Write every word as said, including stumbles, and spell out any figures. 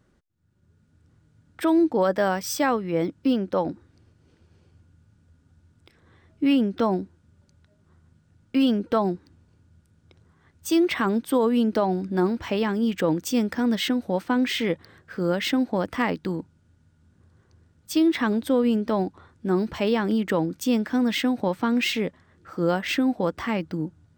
中国的校园运动，运动，运动。经常做运动能培养一种健康的生活方式和生活态度。经常做运动能培养一种健康的生活方式和生活态度。